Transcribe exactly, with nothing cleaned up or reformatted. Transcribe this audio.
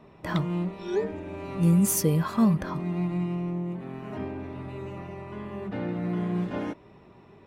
头，您随后头。